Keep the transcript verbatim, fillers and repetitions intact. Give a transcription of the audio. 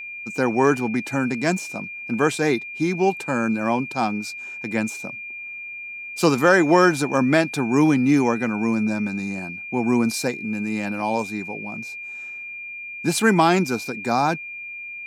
that their words will be turned against them. In verse eight, he will turn their own tongues against them. So the very words that were meant to ruin you are going to ruin them in the end, will ruin Satan in the end and all his evil ones. This reminds us that God